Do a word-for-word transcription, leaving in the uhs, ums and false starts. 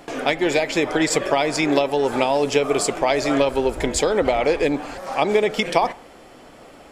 I think there's actually a pretty surprising level of knowledge of it, a surprising level of concern about it, and I'm going to keep talking.